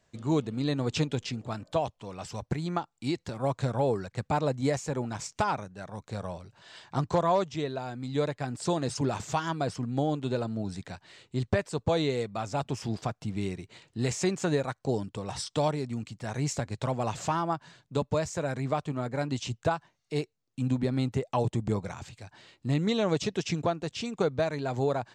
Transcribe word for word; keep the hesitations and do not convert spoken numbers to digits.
Good millenovecentocinquantotto, la sua prima hit rock and roll, che parla di essere una star del rock and roll. Ancora oggi è la migliore canzone sulla fama e sul mondo della musica. Il pezzo poi è basato su fatti veri, l'essenza del racconto, la storia di un chitarrista che trova la fama dopo essere arrivato in una grande città e indubbiamente autobiografica. Nel millenovecentocinquantacinque Barry lavora